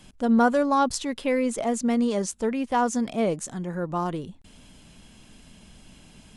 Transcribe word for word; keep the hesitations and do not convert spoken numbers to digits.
The mother lobster carries as many as thirty thousand eggs under her body.